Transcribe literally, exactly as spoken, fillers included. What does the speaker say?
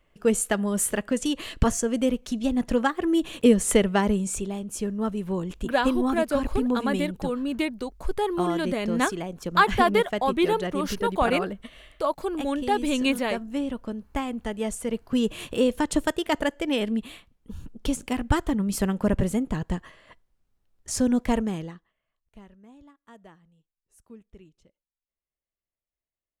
questa mostra, così posso vedere chi viene a trovarmi e osservare in silenzio nuovi volti e nuovi corpi in movimento. কর্মীদের দক্ষতার মূল্য দেন না আর তাদের অবিরাম প্রশ্ন করেন, তখন মনটা ভেঙে যায়। Sono davvero contenta di essere qui e faccio fatica a trattenermi. Che sgarbata, non mi sono ancora presentata. Sono Carmela, Carmela Adani, scultrice.